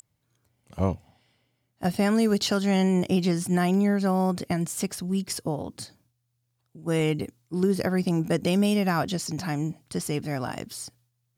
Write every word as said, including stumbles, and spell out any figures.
Oh. A family with children ages nine years old and six weeks old would lose everything, but they made it out just in time to save their lives.